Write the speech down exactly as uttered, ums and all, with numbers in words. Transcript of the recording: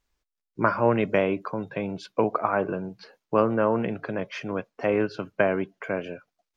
Mahone Bay contains Oak Island, well known in connection with tales of buried treasure.